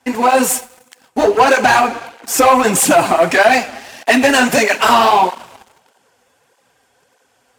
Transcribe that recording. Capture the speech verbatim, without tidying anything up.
was, well, what about so-and-so, okay? And then I'm thinking, oh,